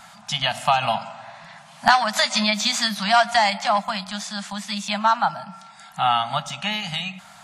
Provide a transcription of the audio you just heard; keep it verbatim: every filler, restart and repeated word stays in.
節日快樂。那我這幾年其實主要在教會就是服侍一些媽媽們。啊，我自己喺